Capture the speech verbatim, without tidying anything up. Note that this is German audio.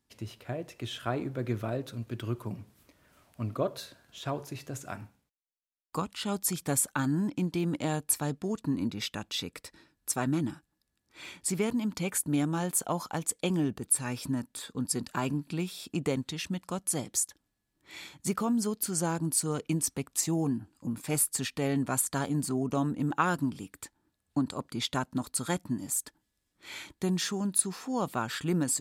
Gerechtigkeit, Geschrei über Gewalt und Bedrückung. Und Gott schaut sich das an. Gott schaut sich das an, indem er zwei Boten in die Stadt schickt, zwei Männer. Sie werden im Text mehrmals auch als Engel bezeichnet und sind eigentlich identisch mit Gott selbst. Sie kommen sozusagen zur Inspektion, um festzustellen, was da in Sodom im Argen liegt und ob die Stadt noch zu retten ist. Denn schon zuvor war Schlimmes